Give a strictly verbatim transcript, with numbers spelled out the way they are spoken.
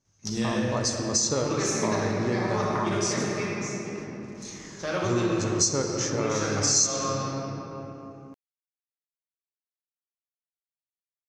Yeah. Um, but it's from research by Linda Anderson, who is a researcher in